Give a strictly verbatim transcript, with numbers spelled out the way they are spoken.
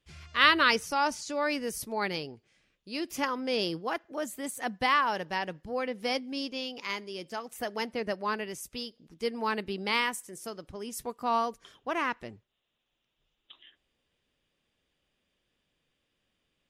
Anna, I saw a story this morning. You tell me, what was this about? About a Board of Ed meeting and the adults that went there that wanted to speak didn't want to be masked, and so the police were called. What happened?